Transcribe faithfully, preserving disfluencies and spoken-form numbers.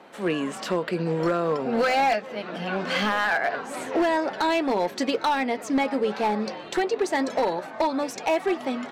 Freeze talking Rome. We're thinking Paris. Well, I'm off to the Arnott's Mega Weekend. twenty percent off almost everything.